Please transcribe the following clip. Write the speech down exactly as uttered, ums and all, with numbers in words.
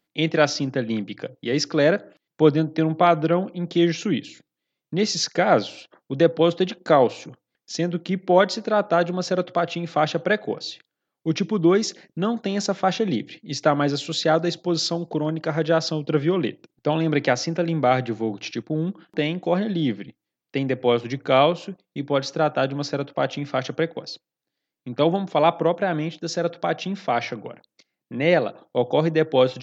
entre a cinta límbica e a esclera, podendo ter um padrão em queijo suíço. Nesses casos, o depósito é de cálcio, sendo que pode se tratar de uma ceratopatia em faixa precoce. O tipo dois não tem essa faixa livre, está mais associado à exposição crônica à radiação ultravioleta. Então lembra que a cinta limbar de Vogt tipo um tem córnea livre, tem depósito de cálcio e pode se tratar de uma ceratopatia em faixa precoce. Então vamos falar propriamente da ceratopatia em faixa agora. Nela, ocorre depósito